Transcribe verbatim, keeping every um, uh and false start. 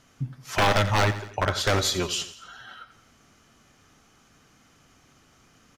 Fahrenheit or Celsius?